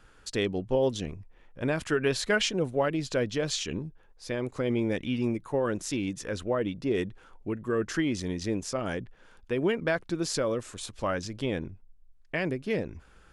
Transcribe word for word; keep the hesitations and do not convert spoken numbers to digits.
stable bulging. And after a discussion of Whitey's digestion, Sam claiming that eating the core and seeds, as Whitey did, would grow trees in his inside, they went back to the cellar for supplies again. And again.